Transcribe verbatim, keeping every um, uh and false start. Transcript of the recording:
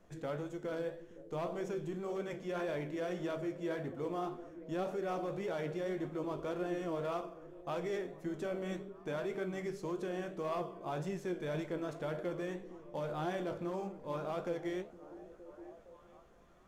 Start हो चुका है। तो आप में से जिन लोगों ने किया है आईटीआई या फिर किया है डिप्लोमा या फिर आप अभी आईटीआई डिप्लोमा कर रहे हैं और आप आगे फ्यूचर में तैयारी करने की सोच रहे हैं, तो आप आज ही से तैयारी करना स्टार्ट कर दें और आए लखनऊ और आ करके